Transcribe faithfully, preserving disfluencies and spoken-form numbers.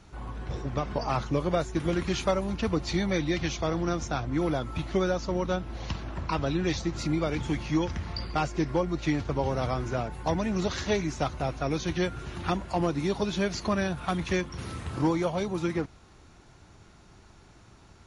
خوب با اخلاق بسکتبال کشورمون که با تیم ملی کشورمون هم سهمیه المپیک رو به دست آوردن. اولین رشته تیمی برای توکیو بسکتبال بود که این اتفاق رقم زد. آلمان این روزا خیلی سخت در تلاشه که هم آمادگی خودش حفظ کنه، همین که رویاهای بزرگ